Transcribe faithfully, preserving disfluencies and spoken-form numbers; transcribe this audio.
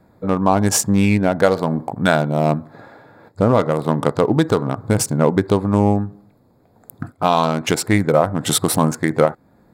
normálně sní na garzonku. Ne, na... To nebyla garzonka, to je ubytovna. Jasně, na ubytovnu a českých drah, na československých drah.